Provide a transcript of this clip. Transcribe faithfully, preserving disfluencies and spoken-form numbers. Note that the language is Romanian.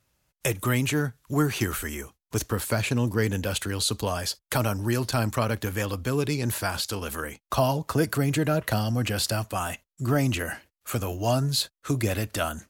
At Grainger, we're here for you with professional-grade industrial supplies. Count on real-time product availability and fast delivery. Call, click Grainger dot com, or just stop by. Grainger, for the ones who get it done.